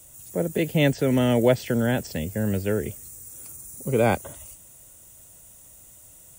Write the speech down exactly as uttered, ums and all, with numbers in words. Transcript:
But a big, handsome uh, western rat snake here in Missouri. Look at that.